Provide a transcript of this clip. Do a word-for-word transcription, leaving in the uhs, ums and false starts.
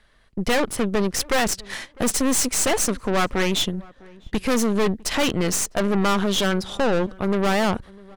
Doubts have been expressed as to the success of cooperation because of the tightness of the Mahajan's hold on the Rayat.